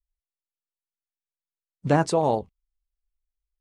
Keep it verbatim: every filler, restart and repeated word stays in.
That's all.